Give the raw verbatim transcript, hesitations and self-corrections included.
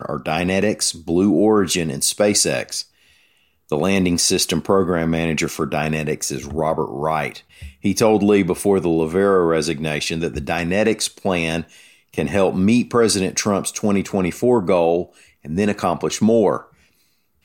are Dynetics, Blue Origin, and SpaceX. The landing system program manager for Dynetics is Robert Wright. He told Lee before the Lovera resignation that the Dynetics plan can help meet President Trump's twenty twenty-four goal and then accomplish more.